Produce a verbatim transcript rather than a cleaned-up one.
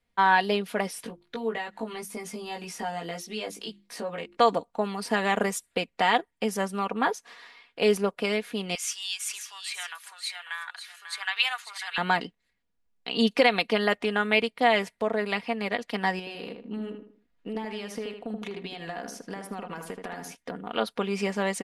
a la infraestructura, cómo estén señalizadas las vías y sobre todo cómo se haga respetar esas normas es lo que define si, si funciona, funciona, funciona bien o funciona mal. Y créeme que en Latinoamérica es por regla general que nadie, mm, nadie hace cumplir bien las, las normas de tránsito, ¿no? Los policías a veces